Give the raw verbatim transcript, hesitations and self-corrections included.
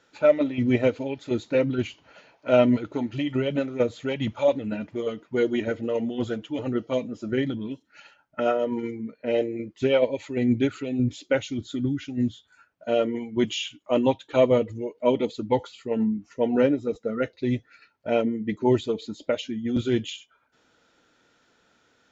family, we have also established um, a complete Readiness Ready partner network where we have now more than two hundred partners available. Um, and they are offering different special solutions um, which are not covered out of the box from, from Renesas directly um, because of the special usage